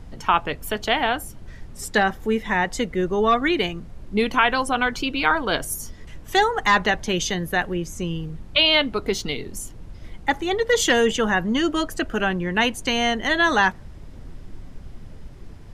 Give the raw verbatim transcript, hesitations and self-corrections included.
Topics such as stuff we've had to Google while reading, new titles on our T B R lists, film adaptations that we've seen, and bookish news. At the end of the shows, you'll have new books to put on your nightstand and a laugh.